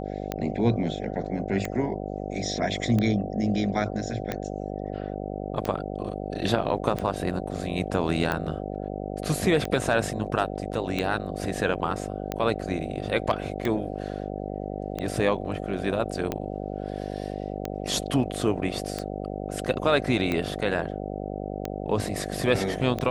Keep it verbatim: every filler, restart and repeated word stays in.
Nem todo, mas é praticamente para isto Pro. Isso acho que ninguém, ninguém bate nesse aspecto. Opa, já ao bocado falaste aí na cozinha italiana. Se tu tiveres que pensar assim num prato italiano, sem ser a massa, qual é que dirias? É que pá, que eu, eu sei algumas curiosidades, eu estudo sobre isto. Se, qual é que dirias, se calhar? Ou assim, se tivesse que escolher um troço